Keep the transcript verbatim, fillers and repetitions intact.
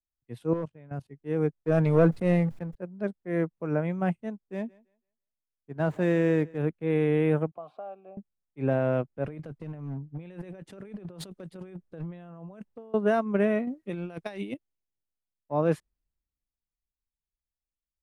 que sufren, así que cuestión, igual tienen que entender que por la misma gente que nace, que, que es irresponsable, y las perritas tienen miles de cachorritos y todos esos cachorritos terminan o muertos de hambre en la calle, o a veces